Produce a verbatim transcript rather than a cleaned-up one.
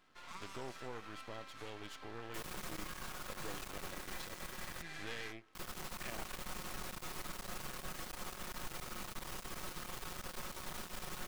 The go-forward responsibility squarely at the feet of those one hundred seven. They have